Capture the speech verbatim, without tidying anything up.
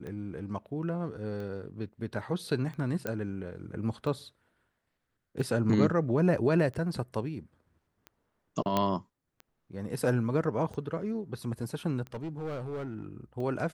ال- المقولة آه، بت- بتحث ان احنا نسأل ال- المختص. اسأل مم. مجرب ولا ولا تنسى الطبيب. اه. يعني اسأل المجرب، اه خد رأيه، بس ما تنساش ان الطبيب هو هو ال هو الأف